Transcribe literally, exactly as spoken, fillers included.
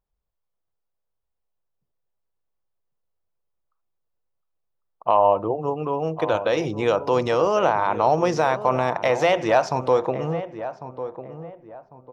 Ờ, đúng đúng đúng, cái đợt đấy hình như là tôi nhớ là nó mới ra con à, e dét gì á, xong tôi cũng